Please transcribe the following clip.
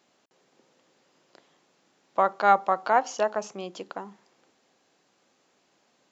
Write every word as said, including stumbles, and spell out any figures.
пока пока вся косметика